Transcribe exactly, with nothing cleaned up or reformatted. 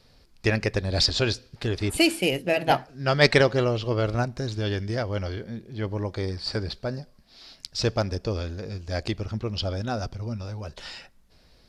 tienen que tener asesores. Quiero decir, sí, sí, es verdad. No, no me creo que los gobernantes de hoy en día, bueno, yo, yo por lo que sé de España, sepan de todo. El, el de aquí, por ejemplo, no sabe nada, pero bueno, da igual.